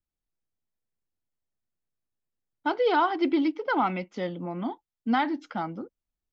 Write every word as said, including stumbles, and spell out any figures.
Hadi ya, hadi birlikte devam ettirelim onu. Nerede tıkandın?